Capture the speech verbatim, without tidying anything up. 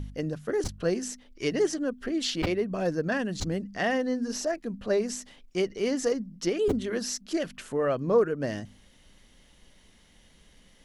In the first place, it isn't appreciated by the management, and in the second place, it is a dangerous gift for a motorman.